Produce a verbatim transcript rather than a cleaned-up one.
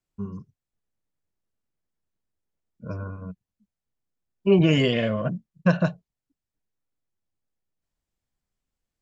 うん。うん。いやいやいや、